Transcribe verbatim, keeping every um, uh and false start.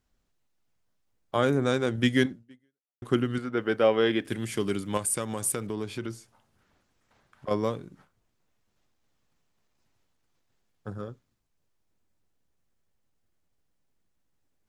Aynen aynen. Bir gün, bir gün alkolümüzü de bedavaya getirmiş oluruz. Mahzen mahzen dolaşırız. Valla. Aha.